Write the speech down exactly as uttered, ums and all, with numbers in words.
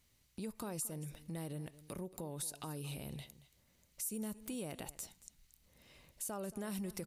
jokaisen näiden rukousaiheen sinä tiedät. Sä olet nähnyt ja